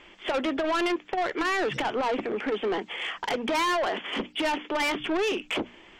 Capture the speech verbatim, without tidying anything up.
So did the one in Fort Myers, got life imprisonment. Uh, Dallas, just last week,